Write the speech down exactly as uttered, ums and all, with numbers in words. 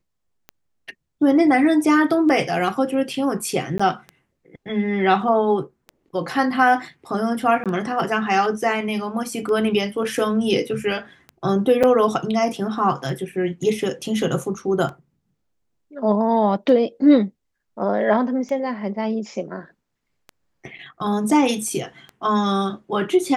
对，那男生家是东北的，然后就是挺有钱的，嗯，然后我看他朋友圈什么的，他好像还要在那个墨西哥那边做生意，就是嗯，对肉肉好应该挺好的，就是也舍挺舍得付出的。哦，对，嗯，呃，然后他们现在还在一起吗？嗯，在一起，嗯，我之前